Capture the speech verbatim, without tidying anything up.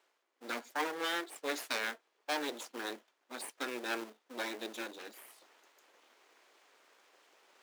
The former Swissair arrangement was condemned by the judges.